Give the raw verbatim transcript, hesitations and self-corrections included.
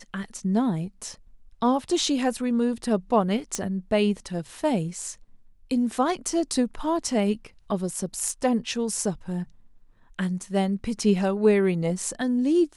At night, after she has removed her bonnet and bathed her face, invite her to partake of a substantial supper, and then pity her weariness and lead